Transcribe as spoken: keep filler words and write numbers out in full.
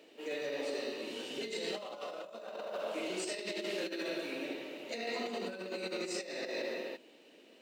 che abbiamo sentito. Invece no, allora che ti senti tutte le mattine è appunto un bambino che sente.